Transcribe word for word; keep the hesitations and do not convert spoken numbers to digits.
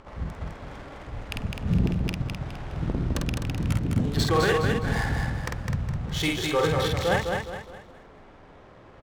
Just got it. She just got it, I should say.